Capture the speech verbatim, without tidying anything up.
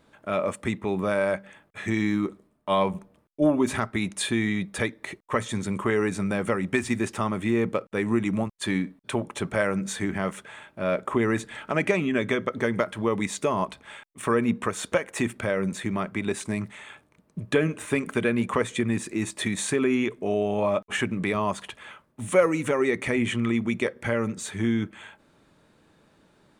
uh, of people there who are always happy to take questions and queries, and they're very busy this time of year, but they really want to talk to parents who have uh, queries. And again, you know, go, going back to where we start, for any prospective parents who might be listening, don't think that any question is, is too silly or shouldn't be asked. Very, very occasionally we get parents who